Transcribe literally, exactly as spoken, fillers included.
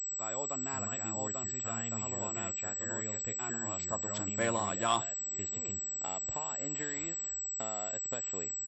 Kai ootan nälkää, ootan sitä, että haluaa näyttää, että on oikeasti N H L-statuksen pelaaja. Uh, paw injuries, uh, especially.